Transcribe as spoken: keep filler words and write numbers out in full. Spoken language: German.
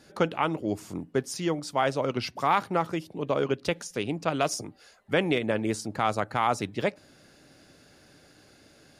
Ihr könnt anrufen, beziehungsweise eure Sprachnachrichten oder eure Texte hinterlassen, wenn ihr in der nächsten Casa Casa direkt